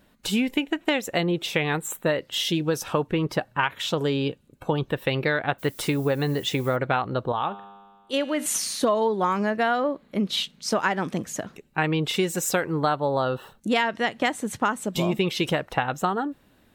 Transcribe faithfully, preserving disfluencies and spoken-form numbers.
Do you think that there's any chance that she was hoping to actually point the finger at the two women that she wrote about in the blog? It was so long ago, and sh- so I don't think so. I mean, she's a certain level of... Yeah, I guess it's possible. Do you think she kept tabs on them?